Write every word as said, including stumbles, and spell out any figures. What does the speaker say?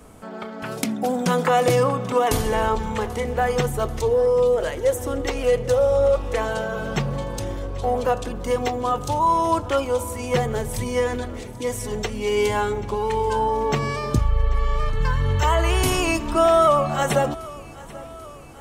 Ungangale udwala matenda yosapora Yesu ndiye dokta Ungapite mu mavuto yosiyana siyana Yesu ndiye yango Aliko aza